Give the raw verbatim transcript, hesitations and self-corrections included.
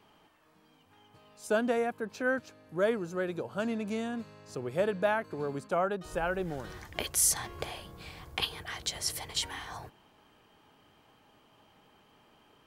Sunday after church, Ray was ready to go hunting again, so we headed back to where we started Saturday morning. It's Sunday, and I just finished my homework.